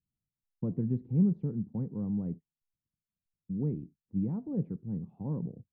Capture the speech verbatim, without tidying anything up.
But there just came a certain point where I'm like, wait, the Avalanche are playing horrible.